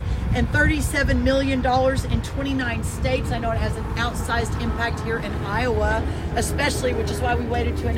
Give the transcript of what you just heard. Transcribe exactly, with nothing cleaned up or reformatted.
and thirty-seven million dollars in twenty-nine states. I know it has an outsized impact here in Iowa, especially, which is why we waited to announce